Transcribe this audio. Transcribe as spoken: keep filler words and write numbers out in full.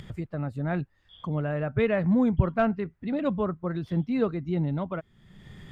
fiesta nacional como la de la pera es muy importante, primero por, por el sentido que tiene, ¿no? Para